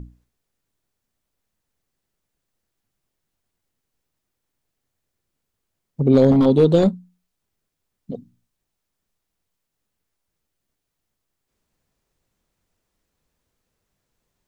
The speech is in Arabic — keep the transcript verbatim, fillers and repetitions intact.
طب لو الموضوع ده،